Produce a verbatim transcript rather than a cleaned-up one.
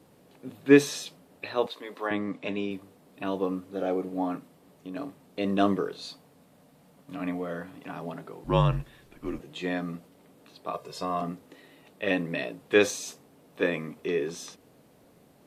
this helps me bring any album that I would want, you know, in numbers. You know, anywhere, you know, I want to go run, I go to the gym, just pop this on, and man, this thing is